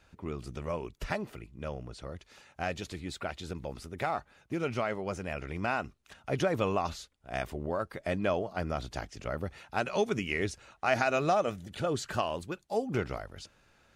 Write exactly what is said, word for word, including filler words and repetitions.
rules of the road. Thankfully, no one was hurt. Uh, just a few scratches and bumps of the car. The other driver was an elderly man. I drive a lot uh, for work, and no, I'm not a taxi driver. And over the years, I had a lot of close calls with older drivers.